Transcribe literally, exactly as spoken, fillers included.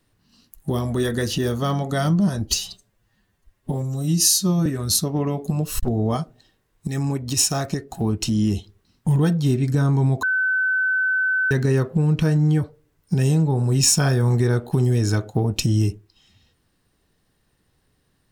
Wambuyaga kye yava amugamba nti omuyisa oyo nsobola okumufuuwa ne muggisaako ekkooti ye. Olwajja ebigambo Wambuyaga yakunta nnyo naye ng'omuyisa ayongera kunyweza kkooti ye.